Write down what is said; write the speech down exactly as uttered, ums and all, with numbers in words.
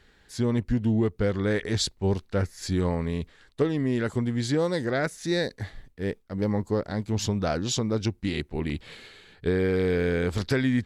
più due per le esportazioni. Toglimi la condivisione, grazie. E abbiamo ancora anche un sondaggio, sondaggio Piepoli. Eh, Fratelli